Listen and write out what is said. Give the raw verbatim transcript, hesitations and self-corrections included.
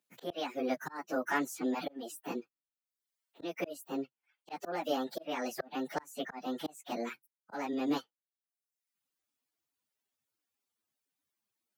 Kirjahylly kaatuu kanssamme rymisten. Nykyisten ja tulevien kirjallisuuden klassikoiden keskellä olemme me.